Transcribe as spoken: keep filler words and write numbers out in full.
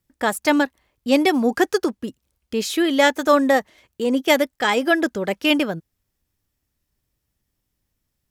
Customer എൻറെ മുഖത്ത് തുപ്പി, ടിഷ്യൂ ഇല്ലാത്തതോണ്ട് എനിക്ക് അത് കൈകൊണ്ട് തുടയ്ക്കേണ്ടി വന്നു.